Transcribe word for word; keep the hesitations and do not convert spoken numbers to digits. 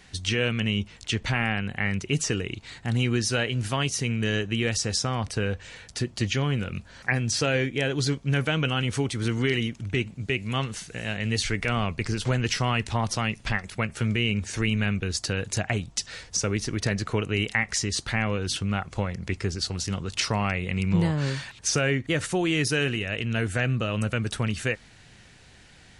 Germany, Japan and Italy, and he was uh, inviting the, the U S S R to, to, to join them. And so, yeah, it was a, November nineteen forty was a really big, big month uh, in this regard, because it's when the Tripartite Pact went from being three members to, to eight. So we, t- we tend to call it the Axis powers from that point, because it's obviously not the Tri anymore. No. So, yeah, four years earlier, in November, on November twenty-fifth,